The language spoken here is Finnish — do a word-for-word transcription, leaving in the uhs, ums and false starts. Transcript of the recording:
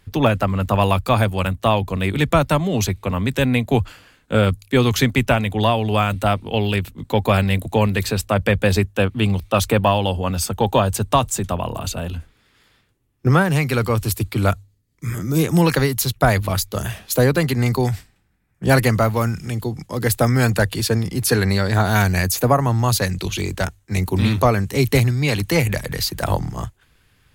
tulee tämmöinen tavallaan kahden vuoden tauko, niin ylipäätään muusikkona, miten niin kuin joutuuko siinä pitää niin kuin lauluääntä, Olli koko ajan niin kuin kondiksessa tai Pepe sitten vinguttaa skeba olohuoneessa koko ajan, että se tatsi tavallaan säilyy? No mä en henkilökohtaisesti kyllä, mulla kävi itse asiassa päinvastoin. Sitä jotenkin niin kuin jälkeenpäin voin niin kuin oikeastaan myöntääkin sen itselleni jo ihan ääneen, että sitä varmaan masentui siitä niin, kuin mm. niin paljon, että ei tehnyt mieli tehdä edes sitä hommaa.